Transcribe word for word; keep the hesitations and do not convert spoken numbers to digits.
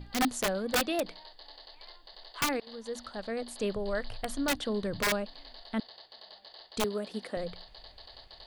And so they did. Harry was as clever at stable work as a much older boy, and do what he could.